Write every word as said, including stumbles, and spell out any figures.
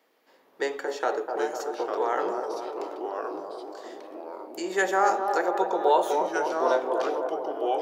Bem encaixado com essa ponto arma. E já já, daqui a pouco eu mostro os bonecos.